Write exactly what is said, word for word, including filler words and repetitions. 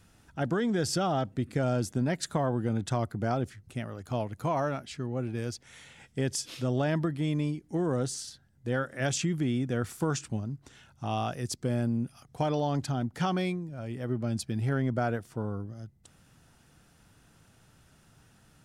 I bring this up because the next car we're going to talk about, if you can't really call it a car, not sure what it is, it's the Lamborghini Urus, their S U V, their first one. Uh, it's been quite a long time coming. Uh, everyone's been hearing about it for uh,